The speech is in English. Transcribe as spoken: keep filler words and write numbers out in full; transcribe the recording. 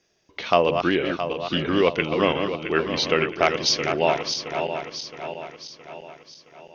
Calabria. He grew up in Rome, where he started practicing law.